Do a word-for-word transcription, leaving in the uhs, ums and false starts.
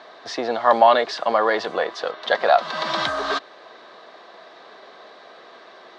Season harmonics on my razor blade, so check it out.